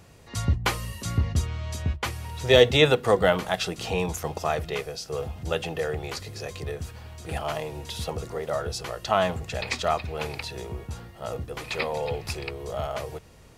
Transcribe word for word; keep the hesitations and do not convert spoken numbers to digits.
So the idea of the program actually came from Clive Davis, the legendary music executive behind some of the great artists of our time, from Janis Joplin to uh, Billy Joel to uh,